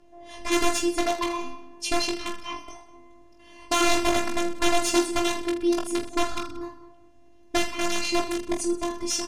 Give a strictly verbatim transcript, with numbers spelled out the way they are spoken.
他的妻子的爱却是慷慨的，男人为了妻子的一个辫子活好了，离开了生命的阻挡的小